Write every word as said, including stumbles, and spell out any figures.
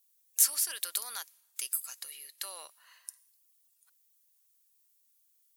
そうするとどうなっていくかというと、